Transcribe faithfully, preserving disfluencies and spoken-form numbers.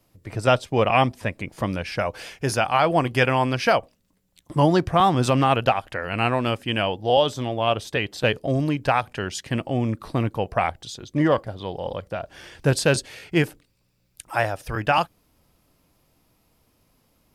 because that's what I'm thinking from this show, is that I want to get it on the show. The only problem is I'm not a doctor, and I don't know if you know, laws in a lot of states say only doctors can own clinical practices. New York has a law like that that says if I have three doctors,